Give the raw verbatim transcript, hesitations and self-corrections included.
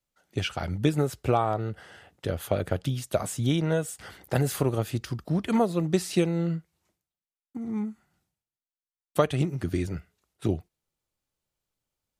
Wir schreiben Businessplan, der Falk hat dies, das, jenes. Dann ist Fotografie tut gut immer so ein bisschen hm, weiter hinten gewesen. So.